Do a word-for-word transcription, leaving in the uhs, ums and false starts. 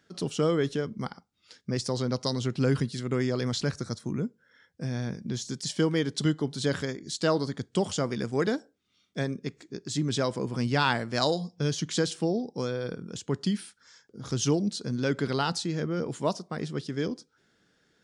of zo, weet je. Maar meestal zijn dat dan een soort leugentjes waardoor je je alleen maar slechter gaat voelen. Uh, dus het is veel meer de truc om te zeggen, stel dat ik het toch zou willen worden. En ik uh, zie mezelf over een jaar wel uh, succesvol, uh, sportief, gezond, een leuke relatie hebben of wat het maar is wat je wilt.